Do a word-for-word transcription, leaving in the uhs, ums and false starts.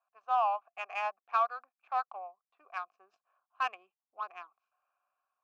Dissolve and add powdered charcoal, two ounces, honey, one ounce.